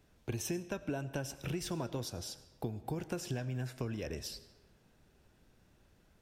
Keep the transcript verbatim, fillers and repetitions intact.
Presenta plantas rizomatosas con cortas láminas foliares.